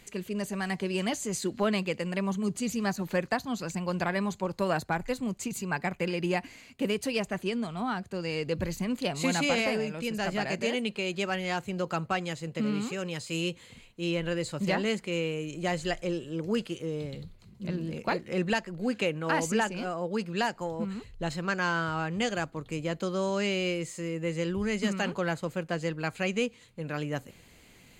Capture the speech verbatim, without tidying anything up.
que el fin de semana que viene se supone que tendremos muchísimas ofertas, nos las encontraremos por todas partes, muchísima cartelería, que de hecho ya está haciendo, ¿no?, acto de, de presencia en sí, buena sí, parte de los tiendas ya que tienen y que llevan haciendo campañas en televisión uh-huh. y así, y en redes sociales, ¿ya? Que ya es la, el, el wiki... Eh, ¿El, ¿cuál? el, el Black Weekend o, ah, sí, Black, sí. o Week Black o uh-huh. la Semana Negra, porque ya todo es, desde el lunes ya uh-huh. están con las ofertas del Black Friday, en realidad.